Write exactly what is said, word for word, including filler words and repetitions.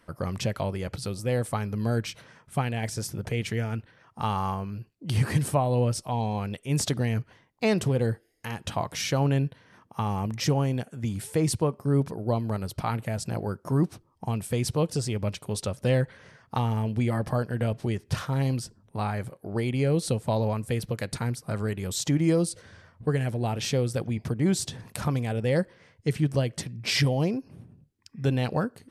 Rum. Check all the episodes there. Find the merch. Find access to the Patreon. Um, you can follow us on Instagram and Twitter at Talk Shonen. Um, join the Facebook group, Rum Runners Podcast Network group on Facebook to see a bunch of cool stuff there. Um, we are partnered up with Times Live Radio, so follow on Facebook at Times Live Radio Studios. We're going to have a lot of shows that we produced coming out of there. If you'd like to join the network,